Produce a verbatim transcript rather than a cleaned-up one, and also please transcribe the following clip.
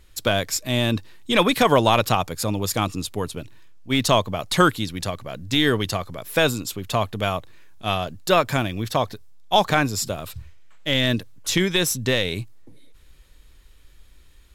specs. And, you know, we cover a lot of topics on the Wisconsin Sportsman. We talk about turkeys. We talk about deer. We talk about pheasants. We've talked about uh, duck hunting. We've talked all kinds of stuff. And to this day,